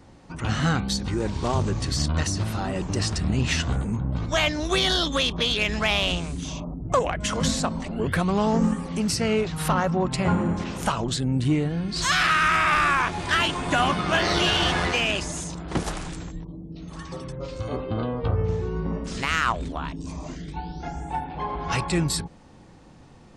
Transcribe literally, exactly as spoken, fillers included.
Perhaps if you had bothered to specify a destination... When will we be in range? Oh, I'm sure something will come along in, say, five or ten thousand years. Ah! I don't believe this! Now what? I don't...